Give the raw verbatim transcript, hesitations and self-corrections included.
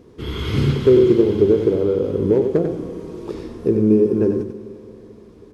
كده وانت داخل على الموقع ان